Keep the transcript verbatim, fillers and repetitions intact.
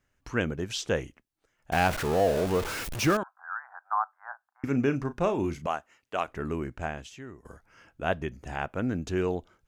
primitive state. After all, the germ theory had not yet even been proposed by Doctor Louis Pasteur. That didn't happen until